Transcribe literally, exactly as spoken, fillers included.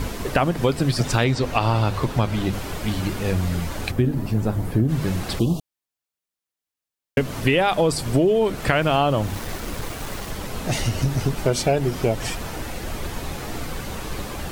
damit wollte sie nämlich so zeigen, so, ah, guck mal, wie, wie ähm, gebildet ich in Sachen Film bin. Twin. Wer aus wo? Keine Ahnung. Wahrscheinlich, ja.